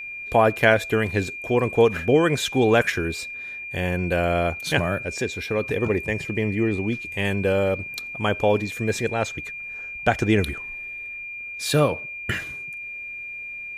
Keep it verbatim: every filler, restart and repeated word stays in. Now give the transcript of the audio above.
podcast during his quote-unquote boring school lectures. And uh, smart. Yeah, that's it. So shout out to everybody. Thanks for being viewers of the week. And uh, my apologies for missing it last week. Back to the interview. So